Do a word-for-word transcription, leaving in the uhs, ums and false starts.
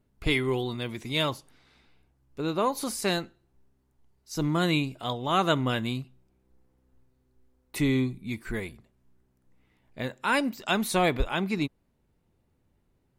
payroll and everything else. But it also sent some money, a lot of money, to Ukraine. And I'm I'm sorry, but I'm getting